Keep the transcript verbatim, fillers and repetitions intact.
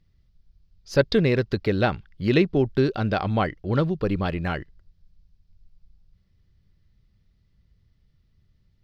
சற்று நேரத்துக்கெல்லாம் இலை போட்டு அந்த அம்மாள் உணவு பரிமாறினாள்.